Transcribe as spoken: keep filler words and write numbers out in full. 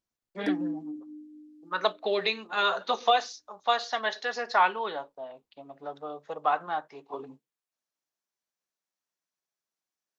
हुँ, हुँ, हुँ। मतलब कोडिंग अ, तो first first semester से चालू हो जाता है कि मतलब अ, फिर बाद में आती है कोडिंग?